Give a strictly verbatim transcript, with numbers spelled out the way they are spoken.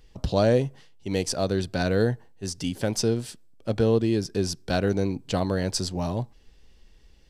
play. He makes others better. His defensive ability is, is better than Ja Morant's as well.